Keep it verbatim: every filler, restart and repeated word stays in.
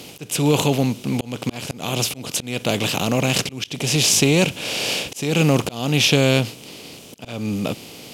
dazugekommen, wo, wo wir gemerkt haben, ah, das funktioniert eigentlich auch noch recht lustig. Es ist sehr, sehr ein organischer ähm,